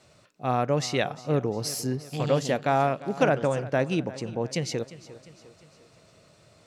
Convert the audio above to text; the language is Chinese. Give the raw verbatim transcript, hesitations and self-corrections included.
啊，罗西亚、俄罗斯，哦，罗西亚甲乌克兰当然台语目前无正式。